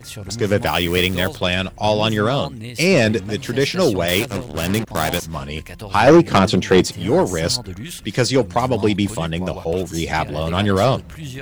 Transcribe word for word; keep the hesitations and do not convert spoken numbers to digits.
risk of evaluating their plan all on your own. And the traditional way of lending private money highly concentrates your risk because you'll probably be funding the whole rehab loan on your own.